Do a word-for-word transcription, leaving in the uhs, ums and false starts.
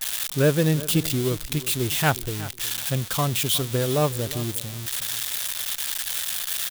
Levin and Kitty were particularly happy and conscious of their love that evening.